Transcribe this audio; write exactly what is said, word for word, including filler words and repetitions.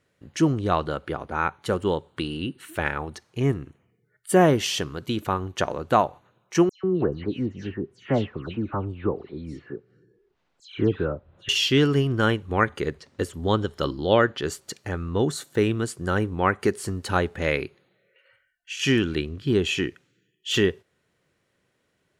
重要的表达叫做 be found in， 在什么地方找得到，中文的意思就是在什么地方有的意思。接着 Shilley Night Market is one of the largest and most famous night markets in Taipei. 士林夜市是